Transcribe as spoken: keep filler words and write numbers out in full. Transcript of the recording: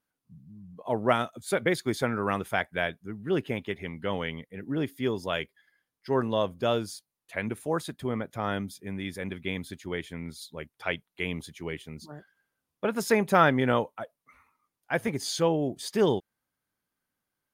around, basically centered around the fact that they really can't get him going. And it really feels like Jordan Love does tend to force it to him at times in these end of game situations, like tight game situations. Right. But at the same time, you know, I, I think it's so still